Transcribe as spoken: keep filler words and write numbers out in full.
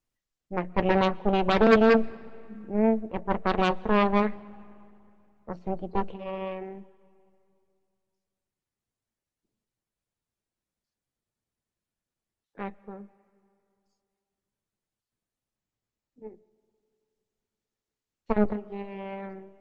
metterla in alcuni barili mm, e portarla altrove. Ho sentito che ecco. Mm. Sento che